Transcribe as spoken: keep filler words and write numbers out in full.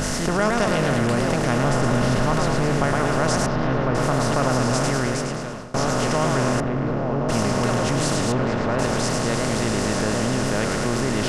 Throughout that interview, I think I must have been intoxicated by her presence and by some subtle and mysterious, stronger than the juice of l'autre. The États-Unis de faire exploser les